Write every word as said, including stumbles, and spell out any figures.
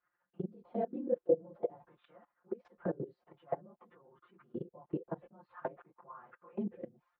In determining the form of the aperture, we suppose a jamb of the door to be of the utmost height required for entrance.